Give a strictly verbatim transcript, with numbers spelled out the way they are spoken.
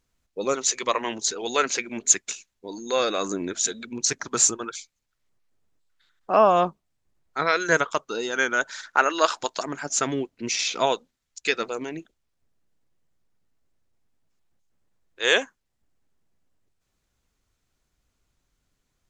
والله نفسي اجيب عربيه موتس... والله نفسي اجيب موتوسيكل، والله العظيم نفسي اجيب موتوسيكل بس بلاش. اه. على الاقل انا قد يعني انا على الاقل اخبط اعمل حادثه اموت، مش اقعد كده، فاهماني؟ ايه.